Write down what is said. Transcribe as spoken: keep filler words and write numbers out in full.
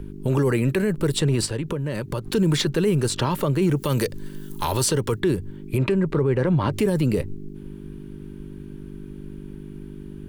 உங்களோட இன்டர்நெட் பிரச்சனையை சரி பண்ண பத்து நிமிஷத்துல எங்க ஸ்டாஃப் அங்க இருப்பாங்க. அவசரப்பட்டு இன்டர்நெட் ப்ரொவைடரை மாத்திராதீங்க.